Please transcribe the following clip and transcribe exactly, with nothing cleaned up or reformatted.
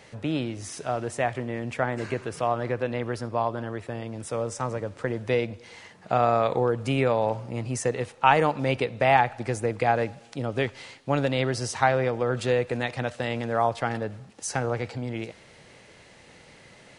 bees uh, this afternoon trying to get this all, and they got the neighbors involved and everything, and so it sounds like a pretty big uh, ordeal. And he said, if I don't make it back because they've got to, you know, they're, one of the neighbors is highly allergic and that kind of thing, and they're all trying to, it's kind of like a community.